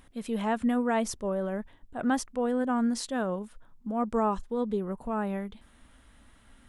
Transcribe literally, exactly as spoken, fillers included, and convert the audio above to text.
If you have no rice boiler, but must boil it on the stove, more broth will be required.